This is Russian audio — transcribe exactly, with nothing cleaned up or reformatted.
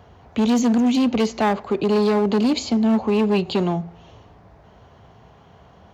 Перезагрузи приставку или я удали все нахуй и выкину.